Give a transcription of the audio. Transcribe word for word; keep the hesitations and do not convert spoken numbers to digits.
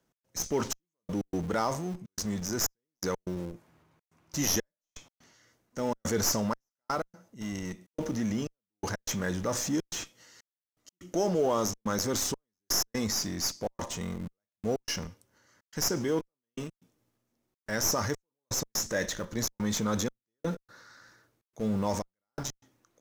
esportiva do Bravo dois mil e dezesseis, é o T-Jet. Então é a versão mais cara e topo de linha do hatch médio da Fiat, que, como as demais versões, Sense, Sporting, Motion, recebeu também essa reformulação estética, principalmente na dianteira, com nova grade,